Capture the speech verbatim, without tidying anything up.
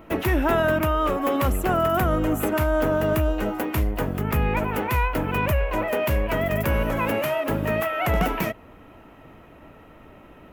ki her an olasan sen.